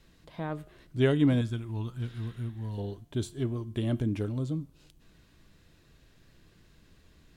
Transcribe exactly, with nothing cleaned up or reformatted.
have. The argument is that it will it, it will just it will dampen journalism.